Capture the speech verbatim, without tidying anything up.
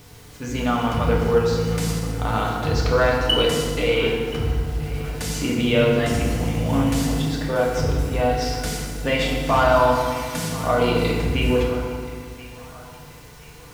The Xenon on motherboards uh, is correct with a C V O nineteen twenty-one, which is correct, so yes. Nation file already, it could be with